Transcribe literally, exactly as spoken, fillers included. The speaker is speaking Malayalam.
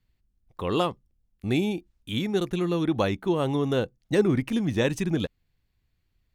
കൊള്ളാം! നീ ഈ നിറത്തിലുള്ള ഒരു ബൈക്ക് വാങ്ങുമെന്ന് ഞാൻ ഒരിക്കലും വിചാരിച്ചിരുന്നില്ല.